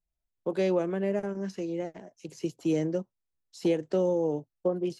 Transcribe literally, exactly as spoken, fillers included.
porque de igual manera van a seguir a- existiendo ciertos condiciones